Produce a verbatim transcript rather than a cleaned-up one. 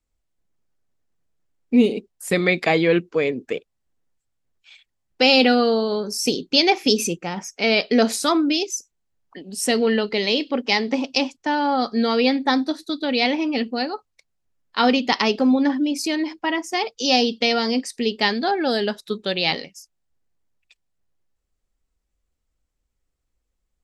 Y se me cayó el puente. Pero sí, tiene físicas. Eh, los zombies, según lo que leí, porque antes esto no habían tantos tutoriales en el juego. Ahorita hay como unas misiones para hacer y ahí te van explicando lo de los tutoriales.